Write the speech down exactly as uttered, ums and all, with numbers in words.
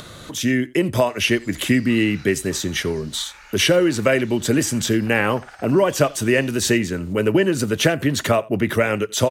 To you in partnership with Q B E Business Insurance. The show is available to listen to now and right up to the end of the season when the winners of the Champions Cup will be crowned at top.